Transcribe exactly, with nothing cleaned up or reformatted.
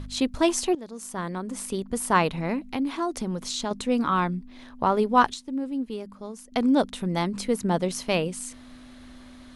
She placed her little son on the seat beside her and held him with sheltering arm while he watched the moving vehicles and looked from them to his mother's face.